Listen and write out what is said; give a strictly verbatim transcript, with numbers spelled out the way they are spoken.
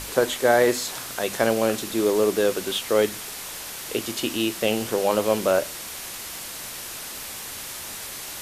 Touch guys. I kind of wanted to do a little bit of a destroyed A T T E thing for one of them, but